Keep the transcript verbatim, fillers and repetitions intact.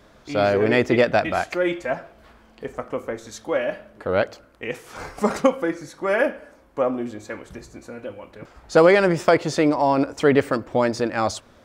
So easier. we need to get that it's back. It's straighter if my club face is square. Correct. If my club face is square, but I'm losing so much distance and I don't want to. So we're going to be focusing on three different points in our